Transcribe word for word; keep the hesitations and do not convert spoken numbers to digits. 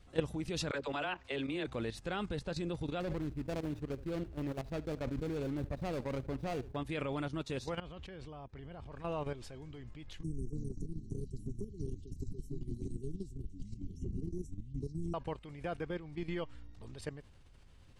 El juicio se retomará el miércoles. Trump está siendo juzgado por incitar a la insurrección en el asalto al Capitolio del mes pasado. Corresponsal Juan Fierro, buenas noches. Buenas noches. La primera jornada del segundo impeachment la oportunidad de ver un vídeo donde se mete